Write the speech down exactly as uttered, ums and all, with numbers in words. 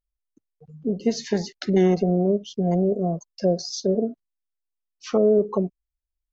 This physically removes many of the sulfur components.